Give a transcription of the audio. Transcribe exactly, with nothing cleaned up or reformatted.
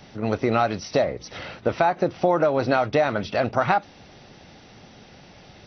with the United States. The fact that Fordo is now damaged and perhaps